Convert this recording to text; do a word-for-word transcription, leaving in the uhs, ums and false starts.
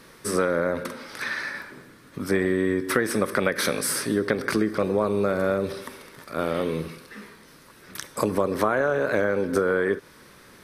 The, the tracing of connections. You can click on one uh, um, on one wire and uh, it